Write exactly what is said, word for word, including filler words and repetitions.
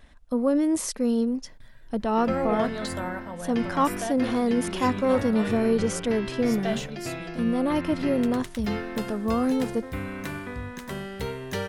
A woman screamed, a dog barked, some cocks and hens cackled in a very disturbed humor, and then I could hear nothing but the roaring of the